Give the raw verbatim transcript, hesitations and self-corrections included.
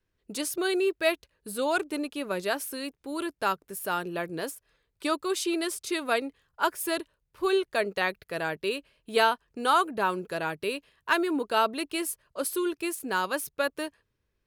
جسمٲنی پیٹھ زور دِنہٕ کہِ وجہہ سۭتۍ پوٗرٕ طاقتہٕ سان لڑنس کیوکوشینس چھِ وۄنۍ اکثر فُل کنٹیکٹ کراٹے یا ناک ڈاؤن کراٹے امہِ مقابلہٕ کِس اصوٗل کِس ناوس پتہٕ۔